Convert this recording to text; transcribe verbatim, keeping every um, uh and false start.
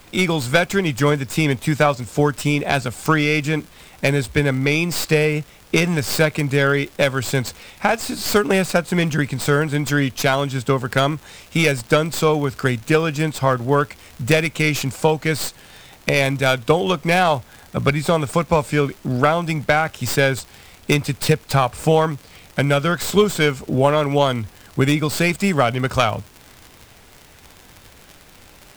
Eagles veteran. He joined the team in two thousand fourteen as a free agent and has been a mainstay in the secondary ever since. Had certainly has had some injury concerns, injury challenges to overcome. He has done so with great diligence, hard work, dedication, focus, and uh, don't look now, uh, but he's on the football field rounding back, he says, into tip-top form. Another exclusive one-on-one with Eagle safety Rodney McLeod.